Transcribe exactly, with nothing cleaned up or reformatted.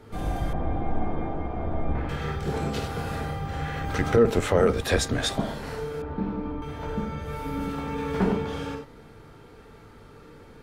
Prepare to fire the test missile.